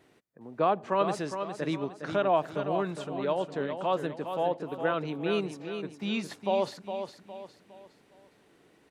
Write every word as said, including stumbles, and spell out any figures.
And when God promises that he will cut off the horns from the altar and cause them to fall to the ground, he means that these false